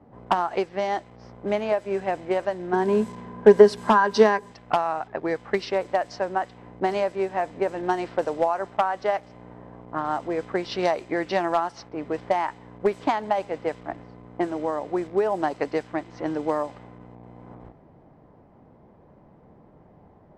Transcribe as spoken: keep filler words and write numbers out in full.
uh, events. Many of you have given money for this project. Uh, we appreciate that so much. Many of you have given money for the water project. Uh, we appreciate your generosity with that. We can make a difference in the world. We will make a difference in the world.